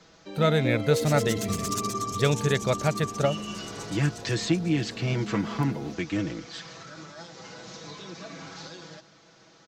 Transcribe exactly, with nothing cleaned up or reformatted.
ଚିତ୍ରରେ ନିର୍ଦ୍ଦେଶନା ଦେଇଥିଲେ ଯେଉଁଥିରେ କଥାଚିତ୍ର Yet Ctesibius came from humble beginnings.